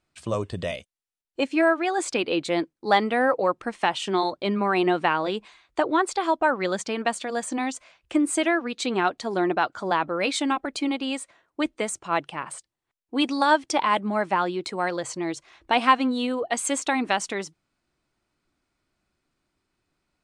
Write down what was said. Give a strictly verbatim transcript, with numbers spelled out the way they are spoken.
flow today. If you're a real estate agent, lender, or professional in Moreno Valley that wants to help our real estate investor listeners, consider reaching out to learn about collaboration opportunities with this podcast. We'd love to add more value to our listeners by having you assist our investors